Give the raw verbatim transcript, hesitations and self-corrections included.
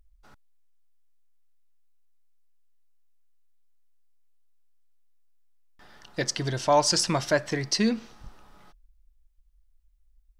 Let's give it a file system of FAT thirty-two.